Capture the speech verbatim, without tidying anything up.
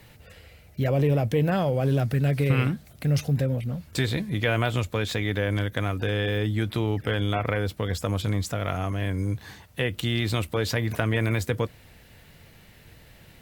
y ha valido la pena o vale la pena que, mm. que nos juntemos, ¿no? Sí, sí, y que además nos podéis seguir en el canal de YouTube, en las redes, porque estamos en Instagram, en X, nos podéis seguir también en este podcast.